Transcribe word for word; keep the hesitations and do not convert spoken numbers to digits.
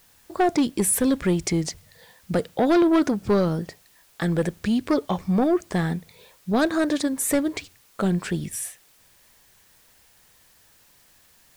Ugadi is celebrated by all over the world and by the people of more than one hundred seventy countries.